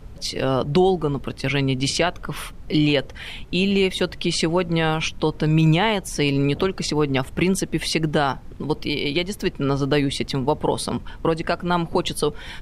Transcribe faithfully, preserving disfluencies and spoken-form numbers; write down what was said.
долго, на протяжении десятков лет? Или все-таки сегодня что-то меняется, или не только сегодня, а в принципе всегда? Вот я действительно задаюсь этим вопросом. Вроде как нам хочется